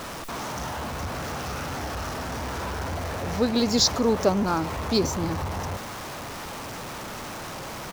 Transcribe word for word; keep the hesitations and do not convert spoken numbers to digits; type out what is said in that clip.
выглядишь круто на песня